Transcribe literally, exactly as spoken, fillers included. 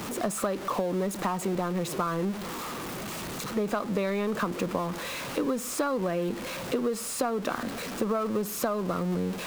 a slight coldness passing down her spine. They felt very uncomfortable. It was so late. It was so dark. The road was so lonely.